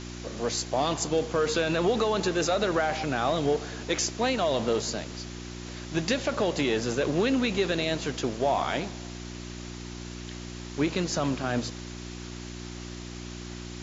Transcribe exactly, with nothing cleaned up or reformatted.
responsible person, and we'll go into this other rationale and we'll explain all of those things. The difficulty is, is that when we give an answer to why, we can sometimes